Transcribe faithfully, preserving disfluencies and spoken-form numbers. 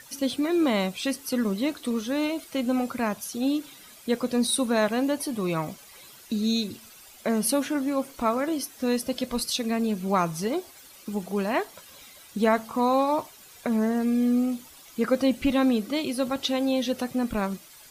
Jesteśmy my, wszyscy ludzie, którzy w tej demokracji jako ten suweren decydują. I social view of power jest, to jest takie postrzeganie władzy w ogóle jako, um, jako tej piramidy i zobaczenie, że tak naprawdę